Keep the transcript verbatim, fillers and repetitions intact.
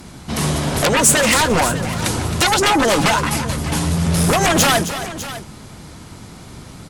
And once they had one, there was no going back. No one tried.